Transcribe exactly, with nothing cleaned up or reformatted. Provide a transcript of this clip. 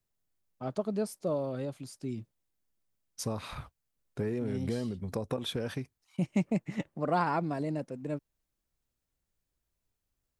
اعتقد يا اسطى هي فلسطين. صح. انت ايه ماشي. جامد، متعطلش يا اخي. بالراحه يا عم علينا تودينا.